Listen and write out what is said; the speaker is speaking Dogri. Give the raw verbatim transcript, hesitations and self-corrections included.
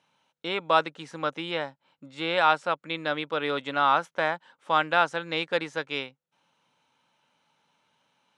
एह् बदकिस्मती ऐ जे अस अपनी नमीं परियोजना आस्तै फंड हासल नेईं करी सके।